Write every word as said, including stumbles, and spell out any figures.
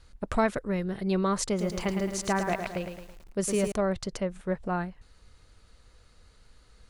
A private room and your master's attendance directly, was the authoritative reply.